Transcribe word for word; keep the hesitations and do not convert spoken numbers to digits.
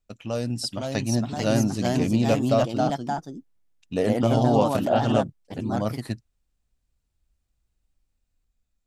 كلاينتس محتاجين الديزاينز الجميلة بتاعته دي، لأن هو في الأغلب الماركت